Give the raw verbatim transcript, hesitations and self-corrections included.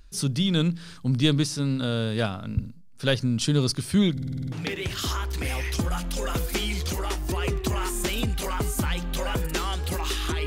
zu dienen, um dir ein bisschen, äh, ja, ein, vielleicht ein schöneres Gefühl.